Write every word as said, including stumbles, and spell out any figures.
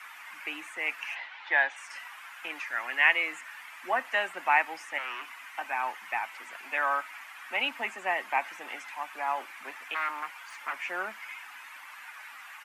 basic just intro, and that is, what does the Bible say about baptism? There are many places that baptism is talked about within Scripture.